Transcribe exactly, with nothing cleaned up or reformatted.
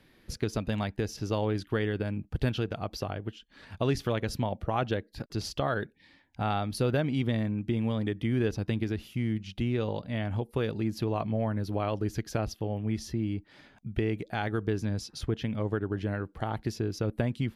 risk of something like this is always greater than potentially the upside, which at least for like a small project to start. Um, so them even being willing to do this, I think, is a huge deal. And hopefully it leads to a lot more and is wildly successful. And we see big agribusiness switching over to regenerative practices. So thank you